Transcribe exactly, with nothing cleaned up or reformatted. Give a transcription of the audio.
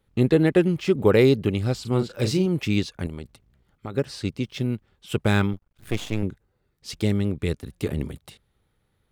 انٹرنیٹن چھِ گۄڈَے دُنیاہَس منٛز عظیٖم چیز أنۍمٕتۍ مگر سۭتۍ چھِن سپیم، فشنگ، سکیمنگ بیترِ تہِ أنۍمٕتۍ۔